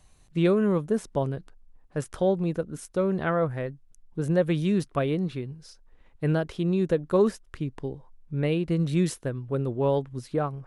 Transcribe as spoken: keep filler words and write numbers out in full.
The owner of this bonnet has told me that the stone arrowhead was never used by Indians, and that he knew that ghost people made and used them when the world was young.